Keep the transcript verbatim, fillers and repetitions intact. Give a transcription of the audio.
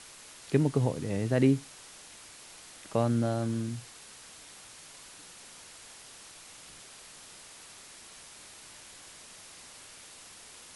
kiếm một cơ hội để ra đi. Còn um,